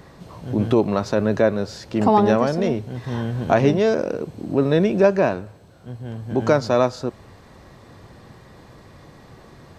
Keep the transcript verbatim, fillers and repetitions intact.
mm-hmm. untuk melaksanakan skim Kawangan pinjaman tersebut. ni. Mm-hmm. Akhirnya benda ni gagal. Mm-hmm. Bukan salah se